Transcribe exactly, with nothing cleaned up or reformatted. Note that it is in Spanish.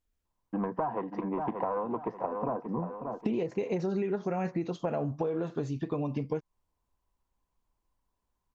el mensaje, el significado de lo que está detrás, ¿no? Sí, es que esos libros fueron escritos para un pueblo específico en un tiempo